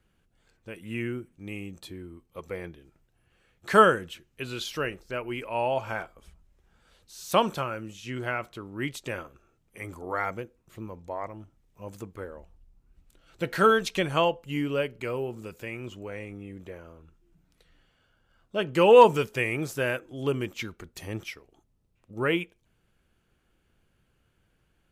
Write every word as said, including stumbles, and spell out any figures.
that you need to abandon. Courage is a strength that we all have. Sometimes you have to reach down and grab it from the bottom of the barrel. The courage can help you let go of the things weighing you down. Let go of the things that limit your potential. Rate